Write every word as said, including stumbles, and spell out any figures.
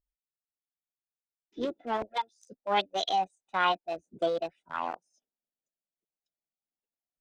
Few programs support the S type as data files.